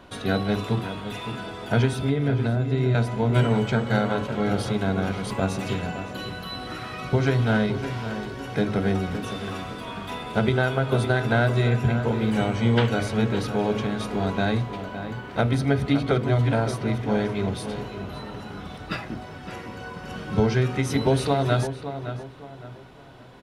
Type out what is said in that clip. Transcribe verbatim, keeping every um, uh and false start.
adventu a že smieme v nádeji a s dôverou očakávať Tvojho Syna, nášho Spasiteľa. Požehnaj tento venec, aby nám ako znak nádeje pripomínal život a sväté spoločenstvo a daj, aby sme v týchto dňoch rástli v Tvojej milosti. Bože, Ty si poslal nás